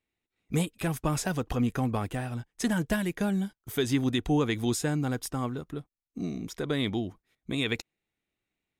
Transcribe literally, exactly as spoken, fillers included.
Mais quand vous pensez à votre premier compte bancaire, tu sais, dans le temps à l'école, là, vous faisiez vos dépôts avec vos scènes dans la petite enveloppe. Hum, c'était bien beau. Mais avec